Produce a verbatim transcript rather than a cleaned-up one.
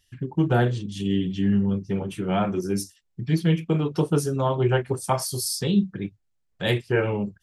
dificuldade de, de me manter motivado, às vezes, e principalmente quando eu tô fazendo algo já que eu faço sempre, né? Que eu,